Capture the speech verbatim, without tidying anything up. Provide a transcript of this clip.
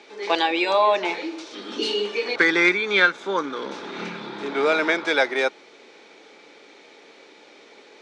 con aviones. Uh-huh. Pellegrini al fondo. Indudablemente la creación